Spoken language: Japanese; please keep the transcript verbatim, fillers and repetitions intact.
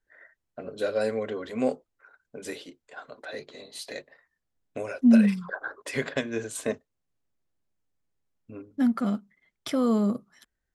あの、じゃがいも料理もぜひ、あの、体験してもらったらいいかなっていう感じですね。うん。なんか、今日、